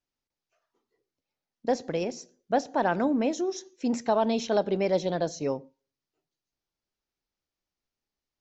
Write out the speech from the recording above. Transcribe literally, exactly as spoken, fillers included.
Després va esperar nou mesos fins que va néixer la primera generació.